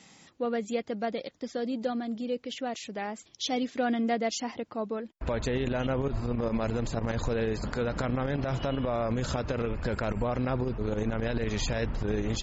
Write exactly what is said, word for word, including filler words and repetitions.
و وضعیت بد اقتصادی دامنگیر کشور شده است. شریف راننده در شهر کابل: پاچه لا نبود، مردم سرمایه خود کار نمینداختن، با می خاطر که کاربار نبود. این امیال شاید